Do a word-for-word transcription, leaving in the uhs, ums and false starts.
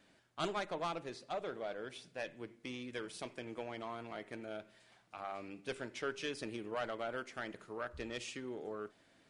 Unlike a lot of his other letters that would be, there was something going on like in the um, different churches, and he would write a letter trying to correct an issue or